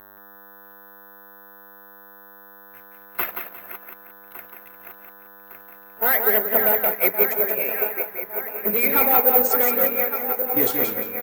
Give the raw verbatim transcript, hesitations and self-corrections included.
All right, we're going to come back on April twenty-eighth. And do you have all the discussion? Yes, ma'am.